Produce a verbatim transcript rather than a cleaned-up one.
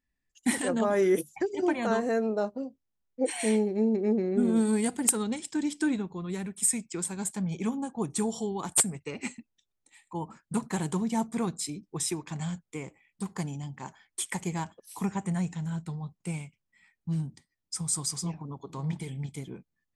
あの、やばい。やっぱりあ大の、変だ。うんうんうんうん。うん、やっぱりそのね、一人一人のこのやる気スイッチを探すためにいろんなこう情報を集めて、こう、どっからどういうアプローチをしようかなって、どっかになんかきっかけが転がってないかなと思って、うん、そうそうそう、そいや、の子のことを見てる見てる。